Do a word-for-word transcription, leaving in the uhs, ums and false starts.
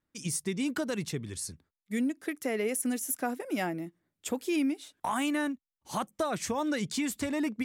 İstediğin kadar içebilirsin. Günlük kırk T L'ye sınırsız kahve mi yani? Çok iyiymiş. Aynen. Hatta şu anda iki yüz T L'lik bir